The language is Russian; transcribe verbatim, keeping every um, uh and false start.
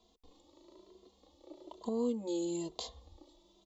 о нет